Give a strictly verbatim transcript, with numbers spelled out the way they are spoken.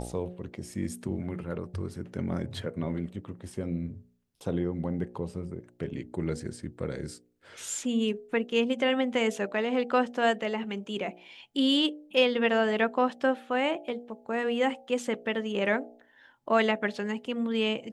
pasó, porque sí estuvo muy raro todo ese tema de Chernobyl. Yo creo que se han salido un buen de cosas de películas y así para eso. Sí, porque es literalmente eso, ¿cuál es el costo de las mentiras? Y el verdadero costo fue el poco de vidas que se perdieron o las personas que murie-